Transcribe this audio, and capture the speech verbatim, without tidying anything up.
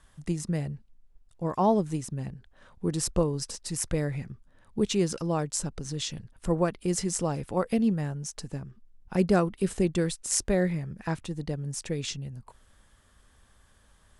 these men, or all of these men, were disposed to spare him, which is a large supposition, for what is his life or any man's to them? I doubt if they durst spare him after the demonstration in the court.